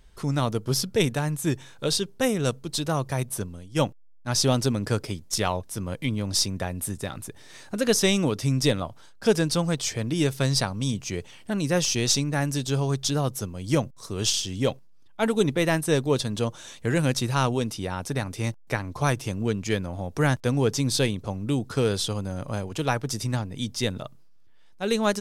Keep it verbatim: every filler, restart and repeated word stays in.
苦恼的不是背单字，而是背了不知道该怎么用。那希望这门课可以教怎么运用新单字这样子。那这个声音我听见了，课程中会全力的分享秘诀，让你在学新单字之后会知道怎么用，何时用。啊，如果你背单字的过程中有任何其他的问题啊，这两天赶快填问卷哦，不然等我进摄影棚录课的时候呢，哎，我就来不及听到你的意见了。那另外